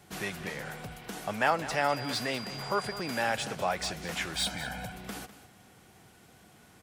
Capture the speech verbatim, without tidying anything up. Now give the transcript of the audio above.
Big Bear, a mountain town whose name perfectly matched the bike's adventurous spirit.